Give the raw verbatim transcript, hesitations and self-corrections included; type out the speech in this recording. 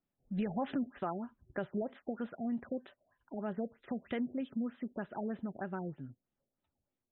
Wir hoffen zwar, dass Letzteres eintritt, aber selbstverständlich muss sich das alles noch erweisen.